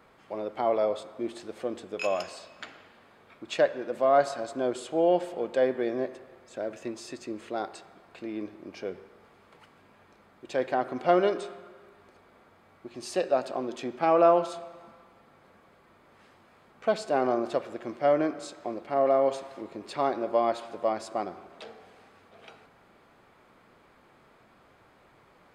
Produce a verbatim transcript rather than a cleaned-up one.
one of the parallels moves to the front of the vise. We check that the vise has no swarf or debris in it, so everything's sitting flat, clean and true. We take our component, we can sit that on the two parallels, press down on the top of the components, on the parallels, and we can tighten the vise with the vise spanner.